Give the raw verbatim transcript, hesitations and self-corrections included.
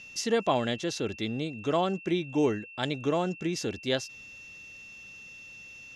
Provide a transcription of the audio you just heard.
तिसऱ्या पांवड्याच्या सर्तींनी ग्रॉन प्री गोल्ड आनी ग्रॉन प्री सर्ती आसतात.